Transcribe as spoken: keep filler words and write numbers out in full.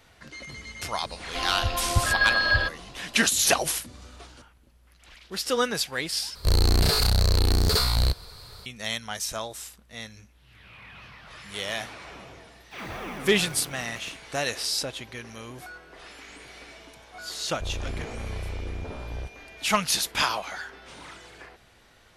Probably not. I don't know. Yourself! We're still in this race. And myself, and... yeah. Vision Smash. That is such a good move. Such a good move. Trunks' power.